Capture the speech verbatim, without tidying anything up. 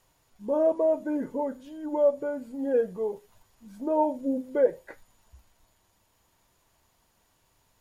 Mama wychodziła bez niego. Znowu bek.